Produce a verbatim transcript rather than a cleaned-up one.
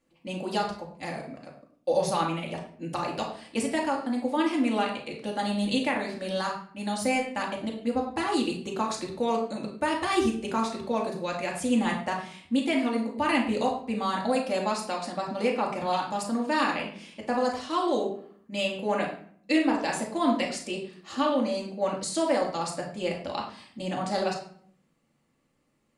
niin kuin jatko-osaaminen ja taito. Ja sitä kautta niin kuin vanhemmilla tota, niin, niin ikäryhmillä niin on se, että, että ne jopa päivitti kaksikymmentä-kolmekymmentävuotiaat siinä, että miten he olivat niin parempi oppimaan oikean vastauksen, vaikka ne oli ekalla kerralla vastannut väärin. Että tavallaan, että halu niin kuin ymmärtää se konteksti, halu niin kuin soveltaa sitä tietoa, niin on selvästi